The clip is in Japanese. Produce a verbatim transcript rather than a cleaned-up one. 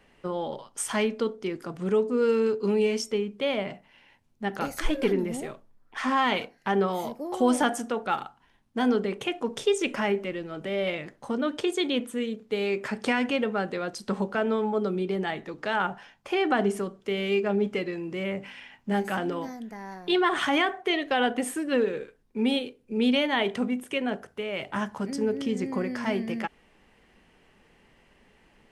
とサイトっていうかブログ運営していて、なんえ、そうか書いてなの？るんですよ。はい。あすの、考ごい。察とか。なので結構記事書いてるので、この記事について書き上げるまではちょっと他のもの見れないとか、テーマに沿って映画見てるんで、なあ、んかあの、そうなんだ。今流行ってるからってすぐ見、見れない、飛びつけなくて、あ、こっうんうんちの記事これ書いてかうん